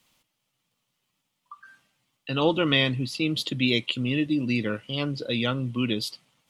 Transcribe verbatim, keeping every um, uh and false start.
An older man who seems to be a community leader hands a young Buddhist